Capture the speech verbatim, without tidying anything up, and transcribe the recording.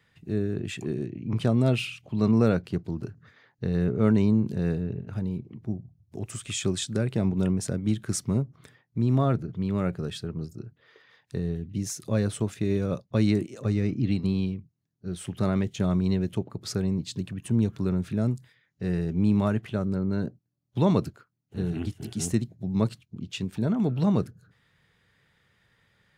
e, e, imkanlar kullanılarak yapıldı. E, örneğin e, hani bu otuz kişi çalıştı derken bunların mesela bir kısmı mimardı, mimar arkadaşlarımızdı. E, biz Ayasofya'ya, Aya, Aya İrini'yi, Sultanahmet Camii'ni ve Topkapı Sarayı'nın içindeki bütün yapıların filan e, mimari planlarını bulamadık. E, gittik istedik bulmak için filan ama bulamadık.